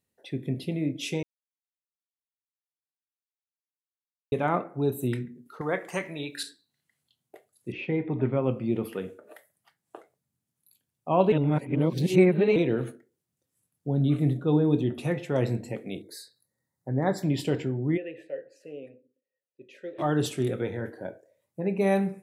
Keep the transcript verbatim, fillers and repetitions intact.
to continue to change, get out with the correct techniques, the shape will develop beautifully. All the you know later when you can go in with your texturizing techniques, and that's when you start to really start seeing the true artistry of a haircut. And again,